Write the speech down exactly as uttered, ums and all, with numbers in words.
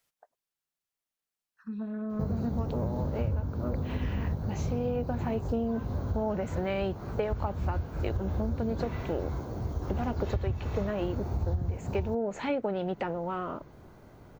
ああ、なるほど、映画館。私が最近そうですね、行って良かったっていうか、もうほんとにちょっと、しばらくちょっと行けてないんですけど、最後に見たのは